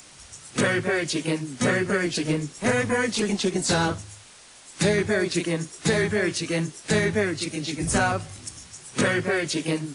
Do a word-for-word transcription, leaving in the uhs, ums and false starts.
Peri peri chicken, peri peri chicken, peri peri chicken chicken sub. Peri peri chicken, peri peri chicken, peri peri chicken chicken sub. Peri peri chicken.